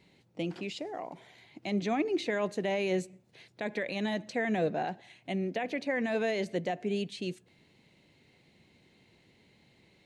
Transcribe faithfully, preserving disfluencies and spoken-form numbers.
Thank you, Cheryl. And joining Cheryl today is Doctor Anna Terranova. And Doctor Terranova is the Deputy Chief